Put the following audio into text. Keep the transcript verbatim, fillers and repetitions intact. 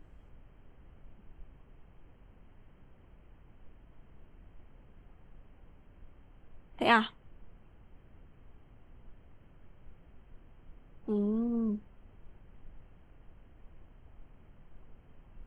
Thế à? Ừm.